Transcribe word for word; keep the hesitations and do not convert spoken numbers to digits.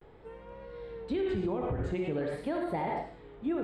Due to your particular skill set,